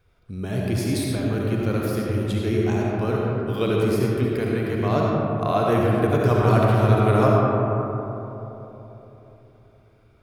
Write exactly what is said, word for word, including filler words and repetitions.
میں کسی اسپیمر کی طرف سے بھیجی گئی ایپ پر غلطی سے کلک کرنے کے بعد آدھے گھنٹے تک گھبراہٹ کی حالت میں رہا۔